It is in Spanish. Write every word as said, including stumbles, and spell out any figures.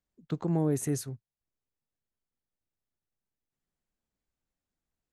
¿Tú cómo ves eso?